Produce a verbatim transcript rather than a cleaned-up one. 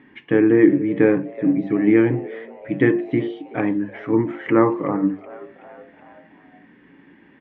Stelle wieder zu isolieren, bietet sich ein Schrumpfschlauch an.